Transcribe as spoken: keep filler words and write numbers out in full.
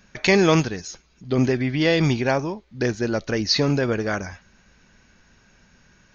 Embarqué en Londres, donde vivía emigrado desde la traición de Vergara.